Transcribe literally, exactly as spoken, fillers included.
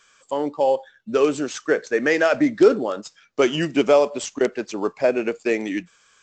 phone call. Those are scripts. They may not be good ones, but you've developed a script. It's a repetitive thing that you